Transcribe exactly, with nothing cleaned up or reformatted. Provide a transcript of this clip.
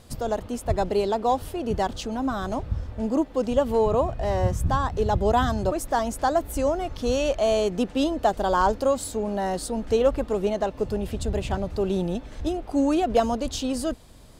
L'artista Gabriella Goffi di darci una mano. Un gruppo di lavoro eh, sta elaborando questa installazione che è dipinta tra l'altro su un, su un telo che proviene dal cotonificio bresciano Tolini, in cui abbiamo deciso